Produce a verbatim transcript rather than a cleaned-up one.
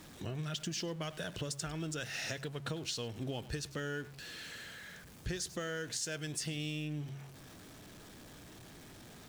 Well, I'm not too sure about that. Plus, Tomlin's a heck of a coach. So I'm going Pittsburgh. Pittsburgh seventeen.